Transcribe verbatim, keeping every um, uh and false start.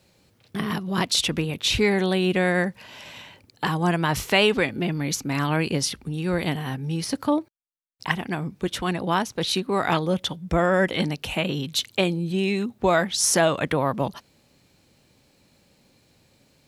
I watched her be a cheerleader. Uh, one of my favorite memories, Mallory, is when you were in a musical. I don't know which one it was, but you were a little bird in a cage, and you were so adorable.